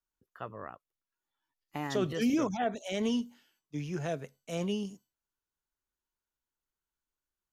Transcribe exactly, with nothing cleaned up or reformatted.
cover up. And so do you to, have any, do you have any